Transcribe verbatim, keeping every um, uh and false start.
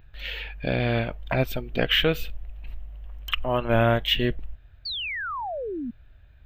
uh, add some textures on the chip.